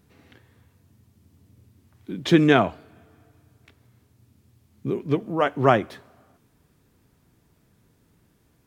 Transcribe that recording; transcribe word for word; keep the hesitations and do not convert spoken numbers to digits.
To know. The, the, right, right.